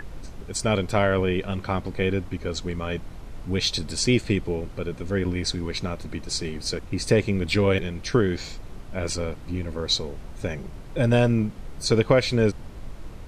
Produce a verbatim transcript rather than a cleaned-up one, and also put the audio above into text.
It's not entirely uncomplicated because we might wish to deceive people, but at the very least we wish not to be deceived. So he's taking the joy in truth as a universal thing. And then, so the question is,